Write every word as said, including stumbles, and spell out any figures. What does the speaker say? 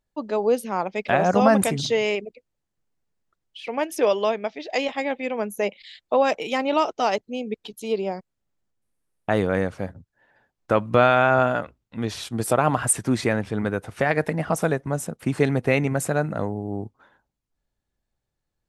اتجوزها على فكرة، آه بس هو ما رومانسي. كانش ما كانش رومانسي والله، ما فيش اي حاجة فيه رومانسية. هو يعني لقطة اتنين بالكتير يعني. ايوه ايوه فاهم. طب آه، مش بصراحة ما حسيتوش يعني الفيلم ده. طب في حاجة تانية حصلت مثلا في فيلم تاني مثلا او